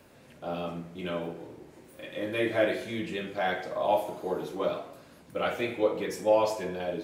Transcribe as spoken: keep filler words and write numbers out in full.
Um, you know, and they've had a huge impact off the court as well. But I think what gets lost in that is